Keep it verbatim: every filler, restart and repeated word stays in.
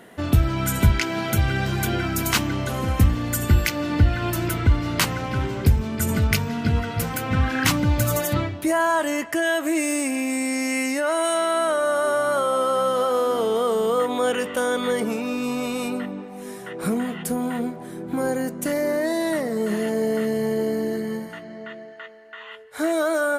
प्यार कभी ओ मरता नहीं, हम तुम मरते हैं। हाँ